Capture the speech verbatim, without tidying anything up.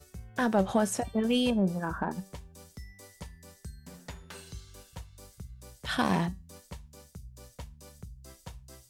อ่าแบบ host family อะไรอย่างเงี้ยเหรอคะค่ะ